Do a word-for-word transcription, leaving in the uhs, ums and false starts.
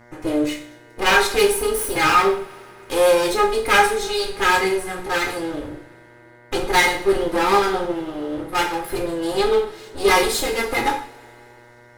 Eu acho que é essencial. É, já vi casos de caras entrarem, entrarem por engano no vagão feminino, e aí chega até da